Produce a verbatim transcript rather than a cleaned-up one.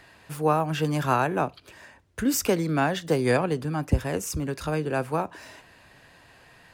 Voix en général, plus qu'à l'image d'ailleurs, les deux m'intéressent, mais le travail de la voix